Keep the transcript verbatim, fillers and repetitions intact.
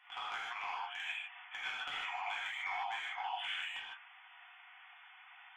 zweiundneunzig in der Zwischenrunde gegen Robin Gottfried.